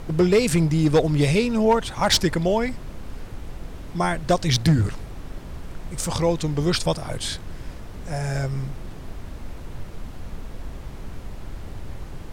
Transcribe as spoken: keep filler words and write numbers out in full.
De beleving die je wel om je heen hoort, hartstikke mooi. Maar dat is duur. Ik vergroot hem bewust wat uit. Um,